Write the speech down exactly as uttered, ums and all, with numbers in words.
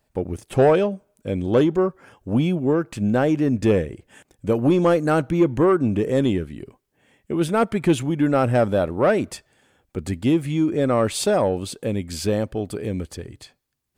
But with toil and labor we worked night and day, that we might not be a burden to any of you. It was not because we do not have that right, but to give you in ourselves an example to imitate.